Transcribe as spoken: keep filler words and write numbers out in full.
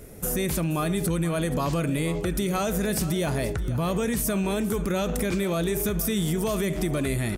से सम्मानित होने वाले बाबर ने इतिहास रच दिया है। बाबर इस सम्मान को प्राप्त करने वाले सबसे युवा व्यक्ति बने हैं।